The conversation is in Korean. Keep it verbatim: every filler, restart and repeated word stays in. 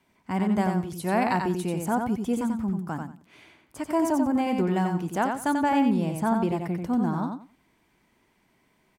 아름다운 비주얼 아비주에서 뷰티 상품권, 착한 성분의 놀라운 기적 썬바이미에서 미라클 토너,